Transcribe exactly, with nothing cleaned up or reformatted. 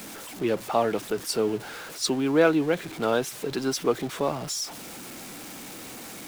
we are part of that zone, so we rarely recognize that it is working for us.